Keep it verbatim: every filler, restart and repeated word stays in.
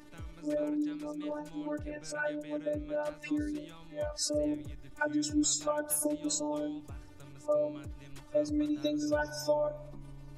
I just will start focus on as many things as I thought